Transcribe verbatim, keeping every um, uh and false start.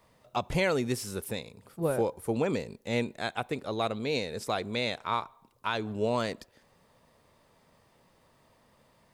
apparently this is a thing what? for for women, and I think a lot of men. It's like, man, I I want